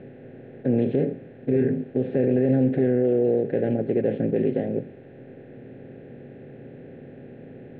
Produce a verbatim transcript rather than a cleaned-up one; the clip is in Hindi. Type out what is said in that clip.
नीचे, फिर उससे अगले दिन हम फिर केदारनाथ जी के दर्शन के लिए जाएंगे।